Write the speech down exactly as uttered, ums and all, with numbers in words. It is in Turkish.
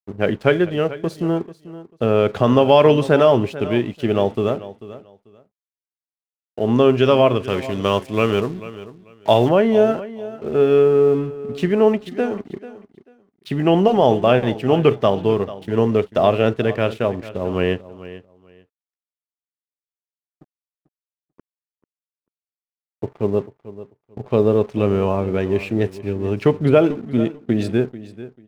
Ya İtalya Dünya Kupası'nı e, Cannavaro sene almış tabii iki bin altıda. Ondan önce de vardı tabii, şimdi ben hatırlamıyorum. Almanya e, iki bin on ikide iki bin onda mı aldı? Aynen iki bin on dörtte aldı, doğru. iki bin on dörtte Arjantin'e karşı almıştı Almanya'yı. O kadar o kadar o kadar hatırlamıyorum abi, ben yaşım yetmiyor. Çok güzel bir quizdi.